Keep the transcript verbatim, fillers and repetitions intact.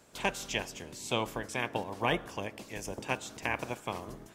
Touch gestures. So for example, a right click is a touch tap of the phone.